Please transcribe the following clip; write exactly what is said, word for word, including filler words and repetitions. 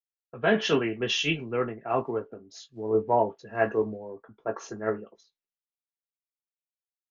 Eventually, machine learning algorithms will evolve to handle more complex scenarios.